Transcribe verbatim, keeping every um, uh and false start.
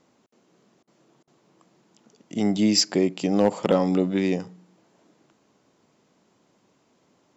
индийское кино храм любви